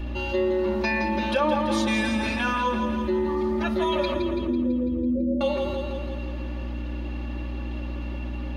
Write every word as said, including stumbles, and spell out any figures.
Don't you know I thought